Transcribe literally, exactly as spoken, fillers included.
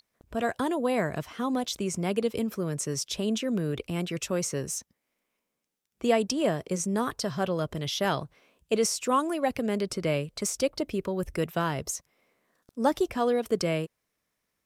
but are unaware of how much these negative influences change your mood and your choices. The idea is not to huddle up in a shell. It is strongly recommended today to stick to people with good vibes. Lucky color of the day